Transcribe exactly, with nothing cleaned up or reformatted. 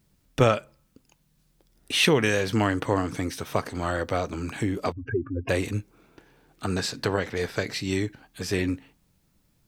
But surely there's more important things to fucking worry about than who other people are dating, unless it directly affects you, as in